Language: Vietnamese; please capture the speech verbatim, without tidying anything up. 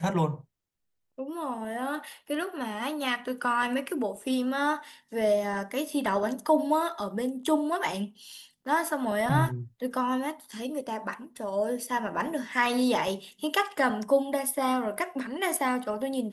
thất luôn. Đúng rồi á, cái lúc mà á nha tôi coi mấy cái bộ phim á về à, cái thi đấu bắn cung á ở bên Trung á bạn. Đó xong rồi Ừ. á, tôi coi á tôi thấy người ta bắn trời ơi, sao mà bắn được hay như vậy? Cái cách cầm cung ra sao rồi cách bắn ra sao trời ơi, tôi nhìn